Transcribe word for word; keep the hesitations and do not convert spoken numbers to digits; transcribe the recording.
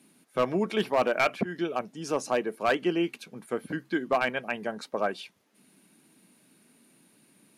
Vermutlich war der Erdhügel an dieser Seite freigelegt und verfügte über einen Eingangsbereich.